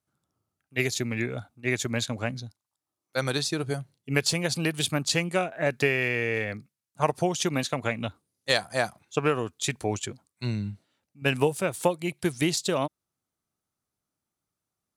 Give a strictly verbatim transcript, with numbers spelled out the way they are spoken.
negative miljøer, negative mennesker omkring sig. Hvad med det, siger du, Per? Jamen, jeg tænker sådan lidt, hvis man tænker, at øh, har du positive mennesker omkring dig, ja, ja. så bliver du tit positiv. Mm. Men hvorfor er folk ikke bevidste om,